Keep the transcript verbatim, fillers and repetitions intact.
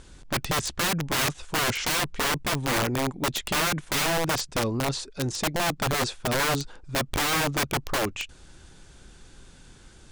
But he spared both for a sharp yelp of warning, which carried far in the stillness, and signaled to his fellows the peril that approached.